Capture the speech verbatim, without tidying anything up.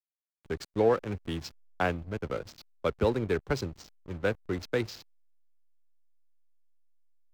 to explore N F Ts and metaverse by building their presence in Web three space.